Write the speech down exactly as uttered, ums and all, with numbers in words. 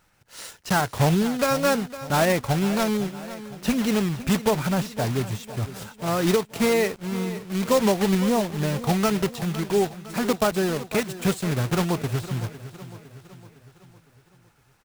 자, 건강한 나의 건강 챙기는 비법 하나씩 알려주십시오. 어, 이렇게 음, 이거 먹으면요, 네, 건강도 챙기고 살도 빠져요. 좋습니다. 그런 것도 좋습니다.